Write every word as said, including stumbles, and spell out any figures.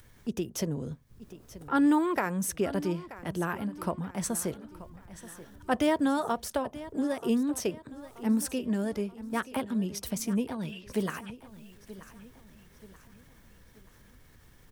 idé til noget. Og nogle gange sker der det, at legen kommer af sig selv. Og det, at noget opstår ud af ingenting, er måske noget af det, jeg er allermest fascineret af ved leg.